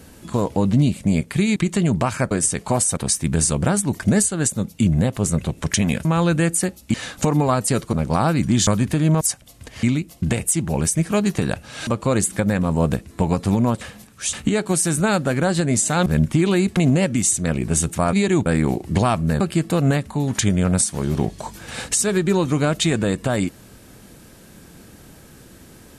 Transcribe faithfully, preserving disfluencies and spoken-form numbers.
Ko od njih nije kriv, pitanju bahatoje se kosatosti, bezobrazluk, nesavesnog i nepoznatog počinioca male dece i formulacija otko na glavi diže roditeljima ili deci bolesnih roditelja. Ba korist kad nema vode, pogotovo noć. Iako se zna da građani sami ventile i ne bi smeli da zatvaraju glavne, ipak je to neko učinio na svoju ruku. Sve bi bilo drugačije da je taj